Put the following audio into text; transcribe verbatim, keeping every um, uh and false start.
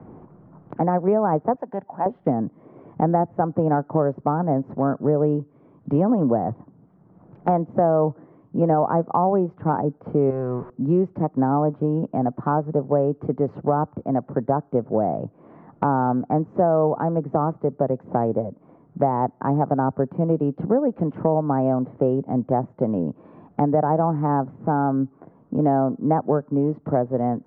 And I realized that's a good question, and that's something our correspondents weren't really dealing with. And so, you know, I've always tried to use technology in a positive way to disrupt in a productive way. Um, and so I'm exhausted but excited that I have an opportunity to really control my own fate and destiny, and that I don't have some, you know, network news president